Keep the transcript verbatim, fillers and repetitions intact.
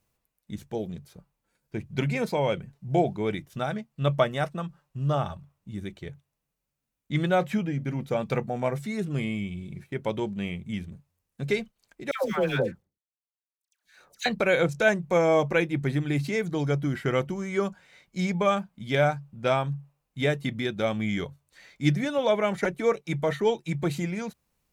исполнится. То есть, другими словами, Бог говорит с нами на понятном нам языке. Именно отсюда и берутся антропоморфизмы и все подобные измы. Окей? Идем дальше. Встань, встань по, пройди по земле сей в долготу и широту ее, ибо я дам, я тебе дам ее. И двинул Авраам шатер, и пошел, и поселился